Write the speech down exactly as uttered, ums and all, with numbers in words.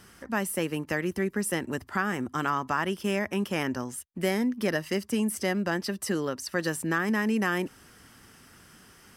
by saving thirty-three percent with Prime on all body care and candles. Then get a fifteen-stem bunch of tulips for just nine ninety-nine.